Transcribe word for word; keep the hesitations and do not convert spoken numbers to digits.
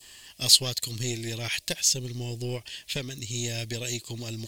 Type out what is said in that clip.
أصواتكم هي اللي راح تحسم الموضوع، فمن هي برأيكم الم...